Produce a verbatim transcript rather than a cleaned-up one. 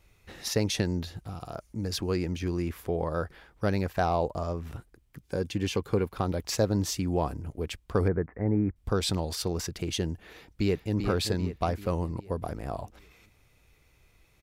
sanctioned uh, Miz Williams-Julie for running afoul of the Judicial Code of Conduct seven C one, which prohibits any personal solicitation, be it in be person, it, be it, by phone, or by mail.